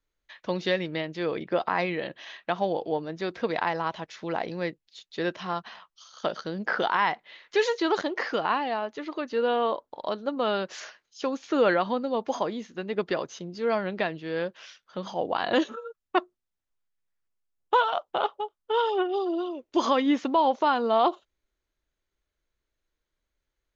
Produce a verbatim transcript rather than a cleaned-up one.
同学里面就有一个 I 人，然后我我们就特别爱拉他出来，因为觉得他很很可爱，就是觉得很可爱啊，就是会觉得哦那么羞涩，然后那么不好意思的那个表情，就让人感觉很好玩。不好意思冒犯了。